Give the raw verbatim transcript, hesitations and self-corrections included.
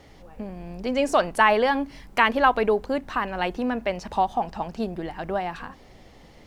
จริงๆสนใจเรื่องการที่เราไปดูพืชพันธุ์อะไรที่มันเป็นเฉพาะของท้องถิ่นอยู่แล้วด้วยอะค่ะ